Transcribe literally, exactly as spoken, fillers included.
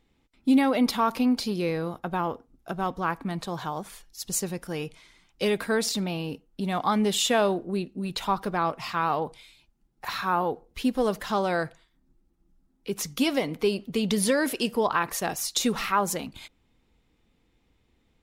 You know, in talking to you about about Black mental health specifically, it occurs to me, you know, on this show, we we talk about how how people of color, it's given, they they deserve equal access to housing.